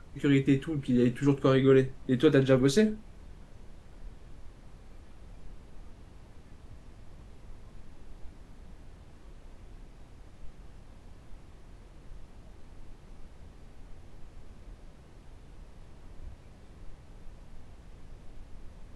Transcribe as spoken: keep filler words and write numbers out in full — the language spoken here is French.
sécurité et tout, puis il y avait toujours de quoi rigoler. Et toi, t'as déjà bossé?